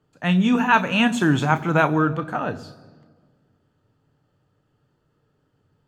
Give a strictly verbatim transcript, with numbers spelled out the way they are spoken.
And you have answers after that word because.